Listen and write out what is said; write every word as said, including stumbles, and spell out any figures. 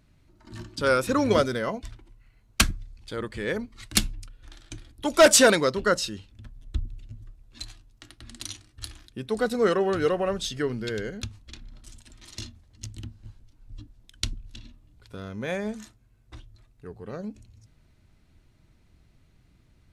자, 새로운 거 만드네요. 자, 이렇게 똑같이 하는 거야, 똑같이. 이 똑같은 거 여러 번 여러 번 하면 지겨운데. 그 다음에 요거랑